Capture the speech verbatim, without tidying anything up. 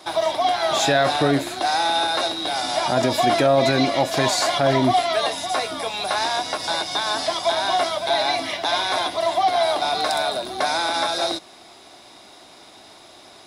showerproof, ideal for the garden, office, home.